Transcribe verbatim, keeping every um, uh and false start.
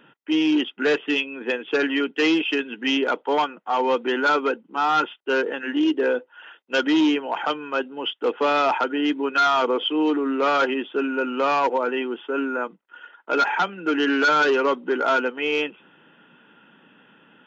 Peace, blessings, and salutations be upon our beloved Master and Leader, Nabi Muhammad Mustafa Habibuna Rasulullah sallallahu alayhi wasallam. Alhamdulillahi Rabbil Alameen.